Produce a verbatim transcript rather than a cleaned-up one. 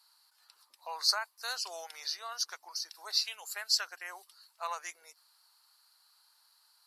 Els actes o omissions que constitueixin ofensa greu a la dignitat